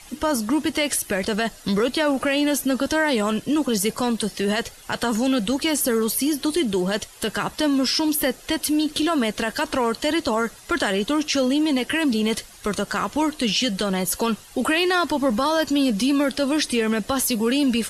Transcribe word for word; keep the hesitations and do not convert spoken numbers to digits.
Pas grupit e ekspertëve, mbrojtja e Ukrainës në këtë rajon nuk rrezikon të thyhet. Ata vunë duke se Rusisë do t'i duhet të kapte më shumë se tetë mijë kilometra katror territor për të arritur qëllimin e Kremlinit për të kapur të gjithë Donetskun. Ukraina po përballet me një dimër të vështirë me pasiguri mbi